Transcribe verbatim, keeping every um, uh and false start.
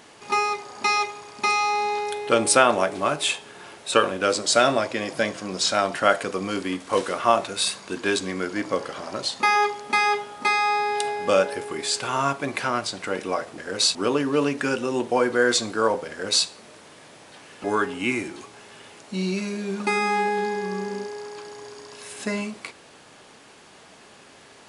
Doesn't sound like much. Certainly doesn't sound like anything from the soundtrack of the movie Pocahontas, the Disney movie Pocahontas. But if we stop and concentrate like bears, really, really good little boy bears and girl bears, word you, you think